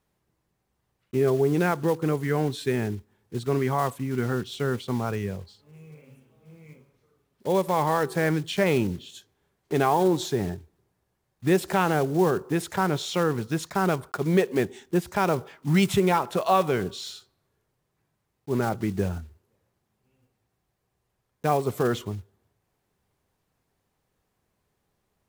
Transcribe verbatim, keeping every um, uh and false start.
You know, when you're not broken over your own sin, it's going to be hard for you to hurt, serve somebody else. Or if our hearts haven't changed in our own sin, this kind of work, this kind of service, this kind of commitment, this kind of reaching out to others will not be done. That was the first one.